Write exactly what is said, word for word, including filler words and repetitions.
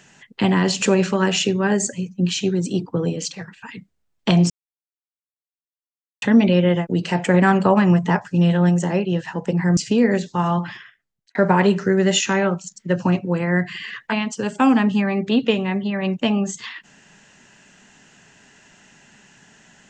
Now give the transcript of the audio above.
And as joyful as she was, I think she was equally as terrified. And terminated, we kept right on going with that prenatal anxiety of helping her fears while her body grew this child to the point where I answer the phone, I'm hearing beeping, I'm hearing things.